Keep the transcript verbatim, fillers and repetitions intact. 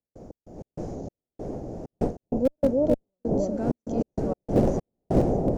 Город Волганский свалец.